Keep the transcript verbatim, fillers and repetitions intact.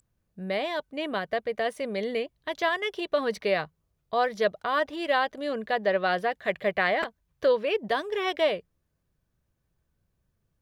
मैं अपने माता पिता से मिलने अचानक ही पहुँच गया और जब आधी रात में उनका दरवाज़ा खटखटाया तो वे दंग रह गए।